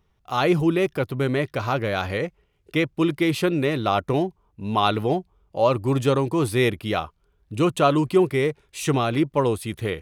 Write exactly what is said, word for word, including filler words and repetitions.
آئیہولے کتبے میں کہا گیا ہے کہ پُلکیشن نے لاٹوں، مالَووں اور گرجروں کو زیر کیا، جو چالوکیوں کے شمالی پڑوسی تھے۔